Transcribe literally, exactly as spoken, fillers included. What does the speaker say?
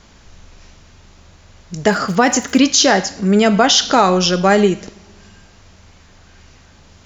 Да хватит кричать, у меня башка уже болит.